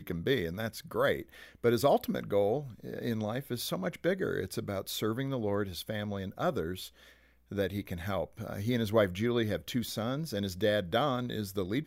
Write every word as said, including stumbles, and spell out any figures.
can be, and that's great. But his ultimate goal in life is so much bigger. It's about serving the Lord, his family, and others that he can help. Uh, he and his wife, Julie, have two sons, and his dad, Don, is the lead